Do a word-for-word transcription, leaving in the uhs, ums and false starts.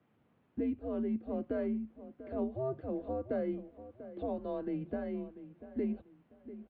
利婆利婆地，求呵求呵地，婆羅尼地，利。